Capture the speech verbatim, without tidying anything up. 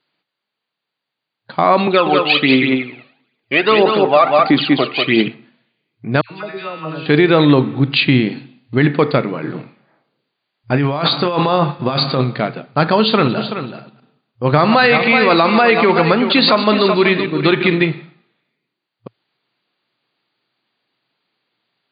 కామ్గా వచ్చి ఏదో ఒక వార్త తీసుకొచ్చి నెమ్మదిగా మన శరీరంలో గుచ్చి వెళ్ళిపోతారు వాళ్ళు. అది వాస్తవమా వాస్తవం కాదా నాకు అవసరం లేదు. ఒక అమ్మాయికి వాళ్ళ అమ్మాయికి ఒక మంచి సంబంధం గురి దొరికింది,